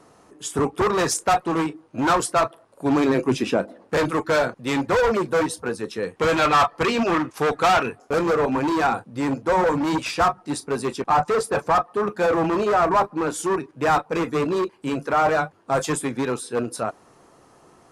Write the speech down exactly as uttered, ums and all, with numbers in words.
structurile statului n-au stat cu mâinile încrucișate. Pentru că din două mii doisprezece până la primul focar în România din două mii șaptesprezece atestă faptul că România a luat măsuri de a preveni intrarea acestui virus în țară.